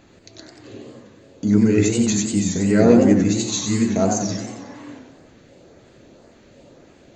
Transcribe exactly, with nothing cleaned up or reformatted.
юмористические сериалы две тысячи девятнадцать